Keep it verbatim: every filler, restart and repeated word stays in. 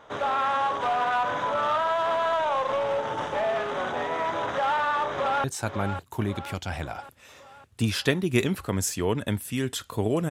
Jetzt hat mein Kollege Piotr Heller. Die Ständige Impfkommission empfiehlt Corona